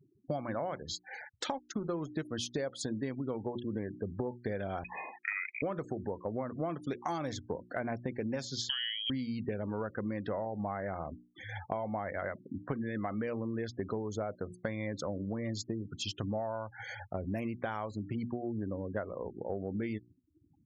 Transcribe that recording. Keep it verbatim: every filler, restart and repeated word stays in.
performing artist. Talk to those different steps, and then we're going to go through the, the book that, uh, wonderful book, a wonderfully honest book, and I think a necessary read that I'm going to recommend to all my, uh, all my, uh, putting it in my mailing list that goes out to fans on Wednesday, which is tomorrow, uh, ninety thousand people, you know, I got uh, over a million